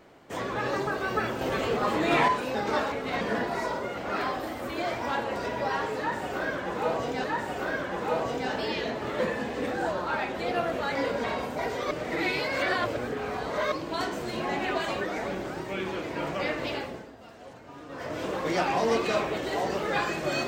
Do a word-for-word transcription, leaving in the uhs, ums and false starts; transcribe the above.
Yeah, I'll look up. I'll look up.